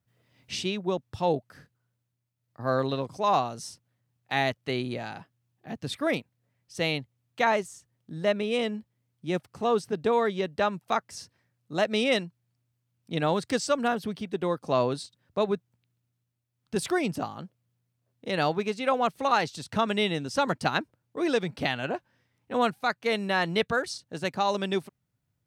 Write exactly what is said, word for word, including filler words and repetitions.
she will poke her little claws at the uh, at the screen, saying, "Guys, let me in. You've closed the door, you dumb fucks. Let me in." You know, it's because sometimes we keep the door closed, but with the screens on, you know, because you don't want flies just coming in in the summertime. We live in Canada. You don't want fucking uh, nippers, as they call them in Newfoundland.